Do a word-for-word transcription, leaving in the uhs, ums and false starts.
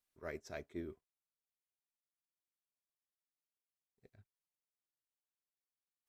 writes haiku. Yeah.